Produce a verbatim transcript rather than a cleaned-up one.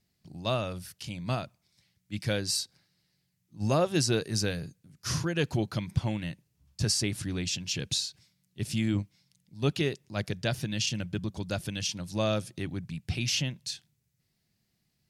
love came up, because love is a is a critical component to safe relationships. If you look at like a definition, a biblical definition of love, it would be patient,